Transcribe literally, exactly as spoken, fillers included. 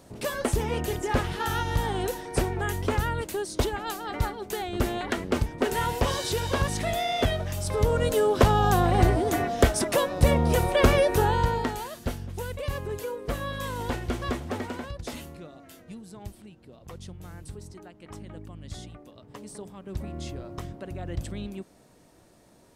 Come take a dive to my Calico's job, baby. When I want your ice cream, spooning you hard. So come pick your flavor, whatever you want. Chica, you's on fleeker, but your mind twisted like a tail up on a sheeper. It's so hard to reach ya, but I got a dream you